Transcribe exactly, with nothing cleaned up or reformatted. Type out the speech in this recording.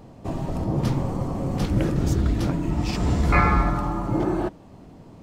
Это заклинание еще.